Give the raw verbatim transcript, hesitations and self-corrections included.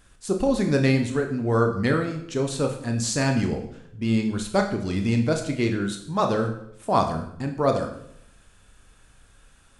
Supposing the names written were Mary, Joseph, and Samuel, being respectively the investigator's mother, father, and brother.